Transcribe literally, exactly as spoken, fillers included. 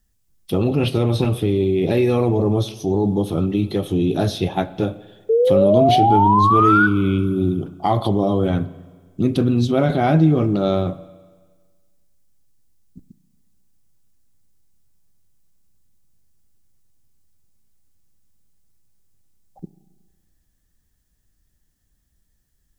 فممكن اشتغل مثلا في اي دوله بره مصر، في اوروبا، في امريكا، في اسيا حتى. فالموضوع مش هيبقى بالنسبه لي عقبه قوي يعني. انت بالنسبه لك عادي ولا؟